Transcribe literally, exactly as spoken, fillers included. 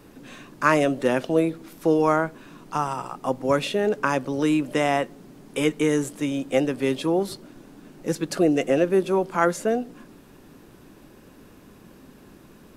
I am definitely for uh, abortion. I believe that it is the individuals, it's between the individual person